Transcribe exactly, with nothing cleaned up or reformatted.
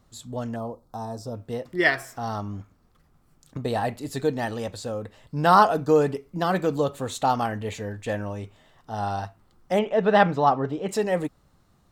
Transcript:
OneNote as a bit. Yes. Um, but yeah, it's a good Natalie episode. Not a good, not a good look for Stottmeyer and Disher generally. Uh, and but that happens a lot. Where the it's in every